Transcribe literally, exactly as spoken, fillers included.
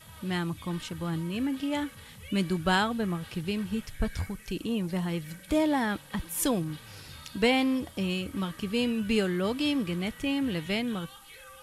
מהמקום שבו אני מגיעה, מדובר במרכיבים התפתחותיים, וההבדל העצום בין אה, מרכיבים ביולוגיים, גנטיים, לבין מרכיבים